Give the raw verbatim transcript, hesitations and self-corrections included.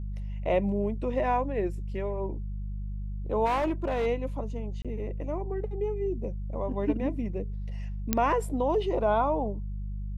É muito real mesmo, que eu, eu olho pra ele e falo, gente, ele é o amor da minha vida, é o amor da minha vida. Mas, no geral,